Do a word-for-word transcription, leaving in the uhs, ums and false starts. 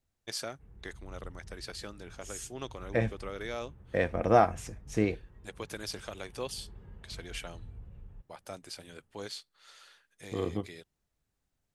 esa, que es como una remasterización del Half-Life uno con algún Es, que otro agregado. es verdad, sí. Sí. Después tenés el Half-Life dos, que salió ya un- bastantes años después, eh, Ujú. que